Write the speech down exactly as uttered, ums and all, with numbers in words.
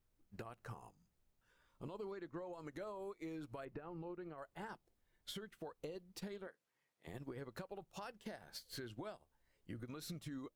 dot com. Another way to grow on the go is by downloading our app. Search for Ed Taylor. And we have a couple of podcasts as well. You can listen to